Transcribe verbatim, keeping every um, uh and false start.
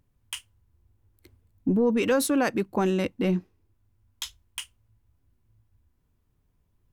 Buubi ɗo sula ɓikkon leɗɗe.